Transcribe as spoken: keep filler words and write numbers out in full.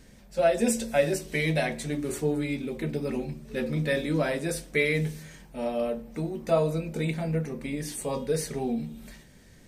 So I just I just paid, actually, before we look into the room, let me tell you, I just paid uh, two thousand three hundred rupees for this room.